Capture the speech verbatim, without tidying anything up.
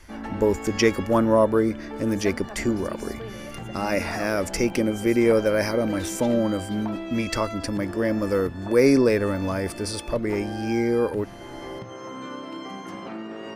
both the Jacob one robbery and the Jacob two robbery. I have taken a video that I had on my phone of me talking to my grandmother way later in life. This is probably a year or